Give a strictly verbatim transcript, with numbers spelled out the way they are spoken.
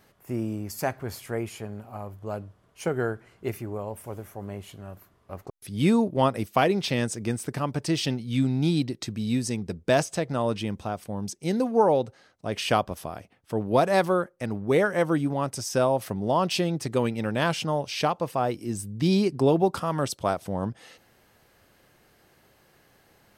the sequestration of blood sugar, if you will, for the formation of Of if you want a fighting chance against the competition, you need to be using the best technology and platforms in the world like Shopify. For whatever and wherever you want to sell, from launching to going international, Shopify is the global commerce platform.